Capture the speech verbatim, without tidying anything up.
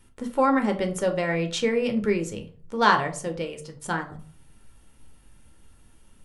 The former had been so very cheery and breezy, the latter so dazed and silent.